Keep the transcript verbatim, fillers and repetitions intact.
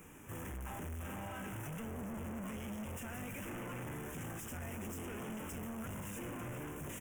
Tiger, tigers burn to